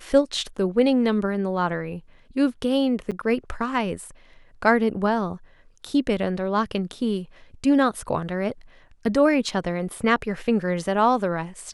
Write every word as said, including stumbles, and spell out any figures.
filched the winning number in the lottery. You have gained the great prize. Guard it well. Keep it under lock and key. Do not squander it. Adore each other and snap your fingers at all the rest.